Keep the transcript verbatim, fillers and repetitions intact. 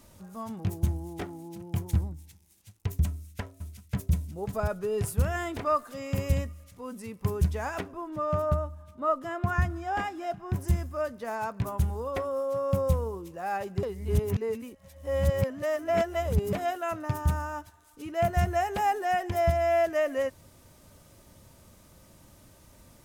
D'amour. Mo pas besoin hypocrite pour dire pour diable pour moi. Mo gen moyen pour dire pour diable mo. Il a idée le le le le le la la. Il le le le le le le.